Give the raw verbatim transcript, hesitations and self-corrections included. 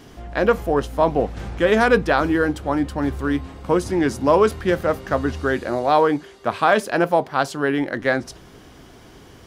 and a forced fumble. Gay had a down year in twenty twenty-three, posting his lowest P F F coverage grade and allowing the highest N F L passer rating against